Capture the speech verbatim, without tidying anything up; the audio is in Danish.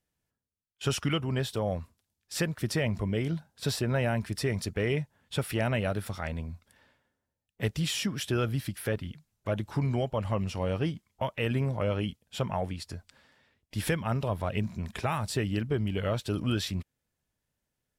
Så skylder du næste år. Send kvittering på mail, så sender jeg en kvittering tilbage, så fjerner jeg det fra regningen. Af de syv steder, vi fik fat i, var det kun Nordbornholms Røgeri og Alling Røgeri, som afviste. De fem andre var enten klar til at hjælpe Mille Ørsted ud af sin